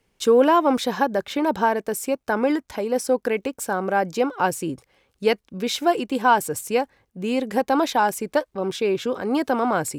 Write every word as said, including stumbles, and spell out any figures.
चोलावंशः दक्षिणभारतस्य तमिळ् थैलसोक्रेटिक् साम्राज्यम् आसीत्, यत् विश्व इतिहासस्य दीर्घतमशासित वंशेषु अन्यतमम् आसीत्।